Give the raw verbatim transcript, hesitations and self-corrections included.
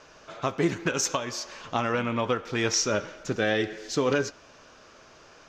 have been in this house and are in another place uh, today. So it is